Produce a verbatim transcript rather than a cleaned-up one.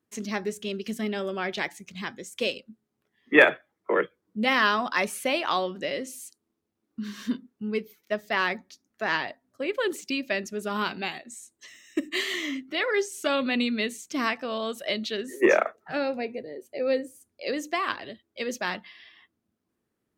to have this game because I know Lamar Jackson can have this game. Yeah, of course. Now, I say all of this with the fact that Cleveland's defense was a hot mess. There were so many missed tackles and just, yeah. oh my goodness. It was, it was bad. It was bad.